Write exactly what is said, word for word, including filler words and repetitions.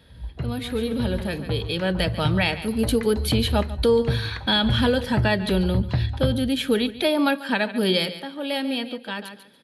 তোমার শরীর ভালো থাকবে। এবার দেখো আমরা এত কিছু করছি সব তো আহ, ভালো থাকার জন্য। তো যদি শরীরটাই আমার খারাপ হয়ে যায় তাহলে আমি এত কাজ